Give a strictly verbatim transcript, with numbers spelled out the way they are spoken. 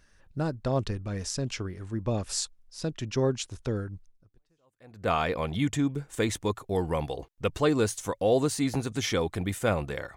Not daunted by a century of rebuffs sent to George the Third, and Die on YouTube, Facebook, or Rumble. The playlists for all the seasons of the show can be found there.